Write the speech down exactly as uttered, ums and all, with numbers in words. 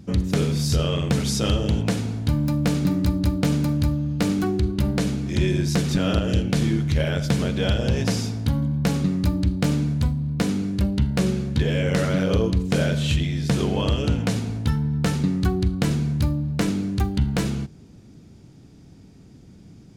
The summer sun is the time to cast my dice. Dare I hope that she's the one.